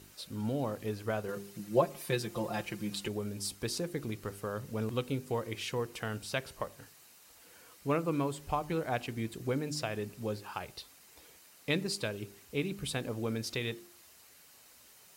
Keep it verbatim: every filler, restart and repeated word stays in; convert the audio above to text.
more is rather what physical attributes do women specifically prefer when looking for a short-term sex partner. One of the most popular attributes women cited was height. In the study, eighty percent of women stated